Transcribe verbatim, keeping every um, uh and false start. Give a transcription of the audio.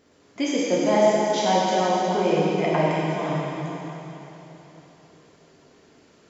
This is the best Chai Tow Kuay that I can find